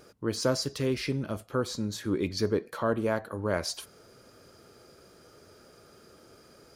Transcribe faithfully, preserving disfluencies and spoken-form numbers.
Resuscitation of persons who exhibit cardiac arrest.